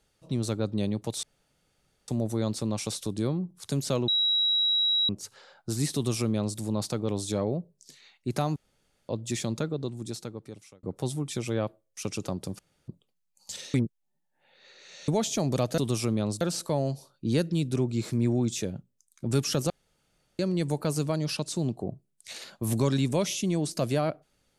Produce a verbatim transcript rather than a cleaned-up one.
ostatnim zagadnieniu podsumowującym nasze studium. W tym celu z listu do Rzymian z dwunastego rozdziału i tam od dziesiątego do dwudziestego pierwszego. Pozwólcie, że ja przeczytam ten fragment. Miłością braterstwa do Rzymian zderską jedni drugich miłujcie, wyprzedzajcie mnie w okazywaniu szacunku, w gorliwości nie ustawia,